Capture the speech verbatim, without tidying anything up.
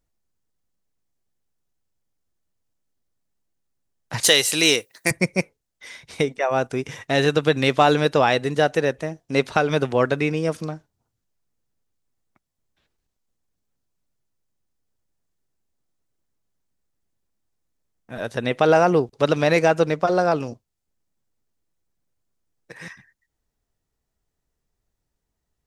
अच्छा, इसलिए। ये क्या बात हुई? ऐसे तो फिर नेपाल में तो आए दिन जाते रहते हैं, नेपाल में तो बॉर्डर ही नहीं है अपना। अच्छा, नेपाल लगा लूं, मतलब मैंने कहा तो नेपाल लगा लूं।